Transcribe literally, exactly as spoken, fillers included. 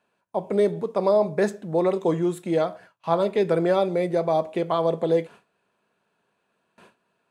अपने तमाम best bowler को यूज़ किया। हालांकि दरमियान में जब आपके पावर प्ले